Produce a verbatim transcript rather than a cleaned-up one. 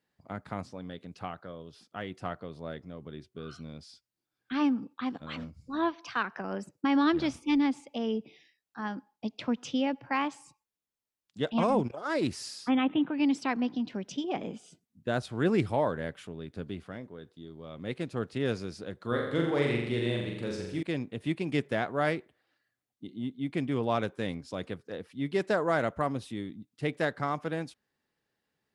I'm constantly making tacos. I eat tacos like nobody's business. I'm I've, uh, I love tacos. My mom yeah. just sent us a um, a tortilla press. Yeah. And, oh, nice. And I think we're going to start making tortillas. That's really hard, actually, to be frank with you. Uh, making tortillas is a great, good way to get in, because if you can, if you can get that right, you, you can do a lot of things. Like if, if you get that right, I promise you, take that confidence,